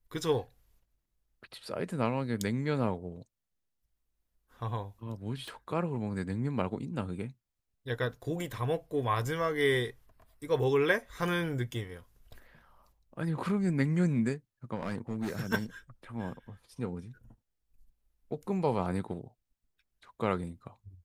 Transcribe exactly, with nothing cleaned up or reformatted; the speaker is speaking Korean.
그죠? 그 집 사이드 나가는 게 냉면하고. 어, 아, 뭐지? 젓가락으로 먹는데 냉면 말고 있나 그게? 약간 고기 다 먹고 마지막에 이거 먹을래? 하는 느낌이에요. 아니 그러면 냉면인데? 잠깐만 아니 고기 아 냉 잠깐만 어, 진짜 뭐지? 볶음밥은 아니고 젓가락이니까.